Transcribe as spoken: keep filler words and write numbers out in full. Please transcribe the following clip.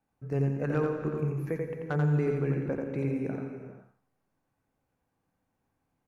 then allowed to infect unlabeled bacteria.